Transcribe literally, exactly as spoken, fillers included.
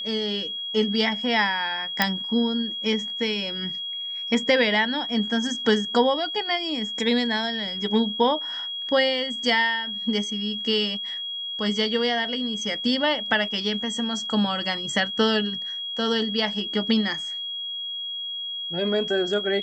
eh, el viaje a Cancún este, mm, este verano. Entonces, pues como veo que nadie escribe nada en el grupo, pues ya decidí que pues ya yo voy a dar la iniciativa para que ya empecemos como a organizar todo el, todo el viaje. ¿Qué opinas? No inventes, yo creí